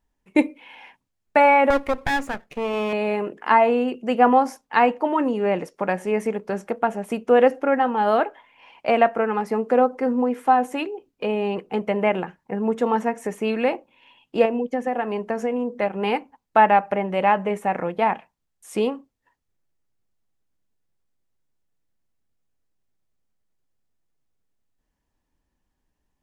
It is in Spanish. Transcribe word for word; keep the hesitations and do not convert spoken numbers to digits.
Pero, ¿qué pasa? Que hay, digamos, hay como niveles, por así decirlo. Entonces, ¿qué pasa? Si tú eres programador, eh, la programación creo que es muy fácil eh, entenderla, es mucho más accesible y hay muchas herramientas en Internet para aprender a desarrollar, ¿sí?